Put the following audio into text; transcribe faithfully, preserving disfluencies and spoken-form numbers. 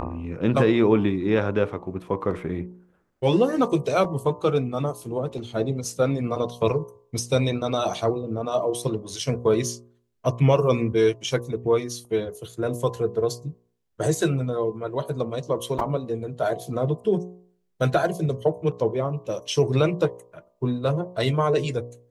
يعني انت طب ايه؟ قول لي ايه اهدافك وبتفكر في ايه؟ والله انا كنت قاعد بفكر ان انا في الوقت الحالي مستني ان انا اتخرج، مستني ان انا احاول ان انا اوصل لبوزيشن كويس، اتمرن ب- بشكل كويس في في خلال فتره دراستي، بحيث ان لما الواحد لما يطلع بسوق العمل، لان انت عارف انها دكتور، فانت عارف ان بحكم الطبيعه انت شغلانتك كلها قايمه على ايدك.